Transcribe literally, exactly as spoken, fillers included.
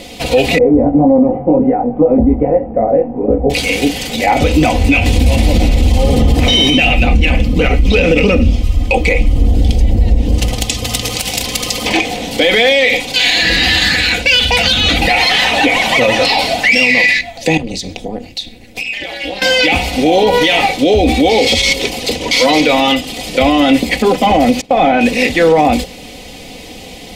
Okay, yeah, no, no, no, yeah, you get it? Got it? Good, okay. Yeah, but no, no, no, no, no, no, okay. Baby! Yeah, no, no, no, no. Family's important. Yeah, whoa, yeah, whoa, whoa. Wrong, Don. Don, you're wrong. Don, you're wrong.